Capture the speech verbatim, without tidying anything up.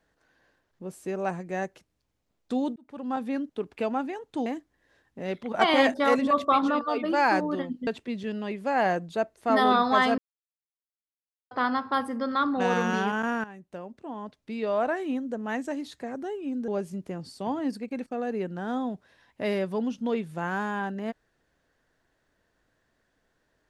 Você largar aqui tudo por uma aventura, porque é uma aventura, né? É, por- É, até de ele já alguma te forma pediu é em uma aventura. noivado? Já te pediu em noivado? Já falou em Não, ainda casamento? tá na fase do namoro mesmo. Ah, então pronto. Pior ainda, mais arriscado ainda. Boas intenções, o que que ele falaria? Não, é, vamos noivar, né?